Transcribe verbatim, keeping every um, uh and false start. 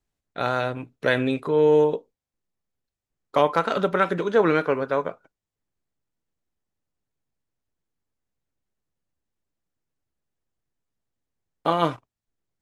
Um, planningku, kalau kakak udah pernah ke Jogja belum ya kalau mau tahu kak? Ah,